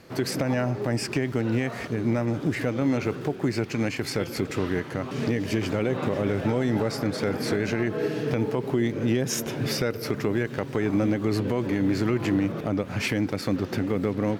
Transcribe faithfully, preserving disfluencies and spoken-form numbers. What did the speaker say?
Tych stania Pańskiego niech nam uświadomia, że pokój zaczyna się w sercu człowieka. Nie gdzieś daleko, ale w moim własnym sercu. Jeżeli ten pokój jest w sercu człowieka, pojednanego z Bogiem i z ludźmi, a, do, a święta są do tego dobrą